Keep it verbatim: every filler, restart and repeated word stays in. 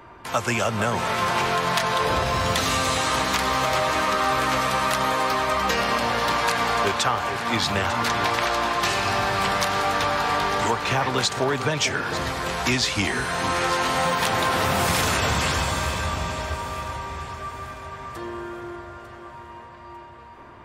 of the unknown. The time is now. Your catalyst for adventure is here.